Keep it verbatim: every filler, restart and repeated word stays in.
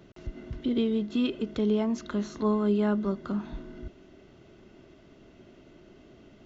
переведи итальянское слово яблоко